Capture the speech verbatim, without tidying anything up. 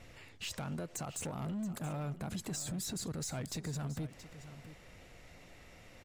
Standardsatzel an. Äh, darf ich das Süßes oder Salziges anbieten?